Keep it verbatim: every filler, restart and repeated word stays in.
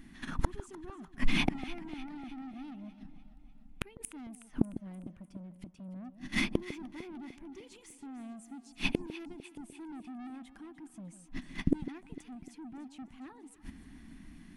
What is a rock? Princess, replied the pretended Fatima, it is a bird of prodigious size which inhabits the summit of Mount Caucasus. The architects who built your palace